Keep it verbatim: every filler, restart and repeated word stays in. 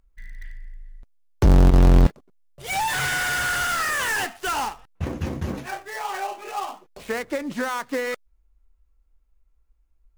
Yes! F B I, open up! Chicken jockey!